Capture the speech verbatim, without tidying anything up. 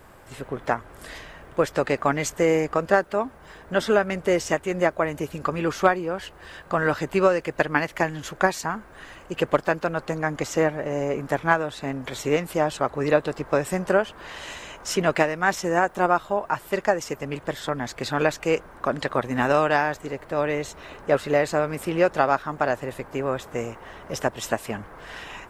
dificultad, puesto que con este contrato no solamente se atiende a cuarenta y cinco mil usuarios con el objetivo de que permanezcan en su casa y que por tanto no tengan que ser eh, internados en residencias o acudir a otro tipo de centros, sino que además se da trabajo a cerca de siete mil personas, que son las que, entre coordinadoras, directores y auxiliares a domicilio, trabajan para hacer efectivo este, esta prestación.